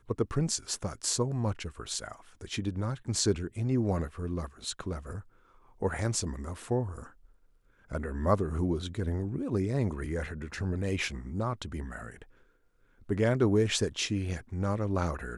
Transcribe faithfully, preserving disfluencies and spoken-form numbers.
But the princess thought so much of herself that she did not consider any one of her lovers clever or handsome enough for her, and her mother, who was getting really angry at her determination not to be married, began to wish that she had not allowed her